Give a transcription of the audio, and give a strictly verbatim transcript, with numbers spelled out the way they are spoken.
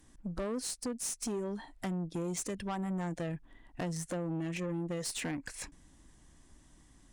Both stood still and gazed at one another, as though measuring their strength.